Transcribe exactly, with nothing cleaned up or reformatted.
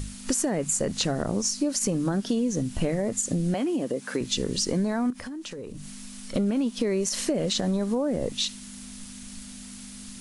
"Besides," said Charles, "you have seen monkeys and parrots and many other creatures in their own country, and many curious fish on your voyage."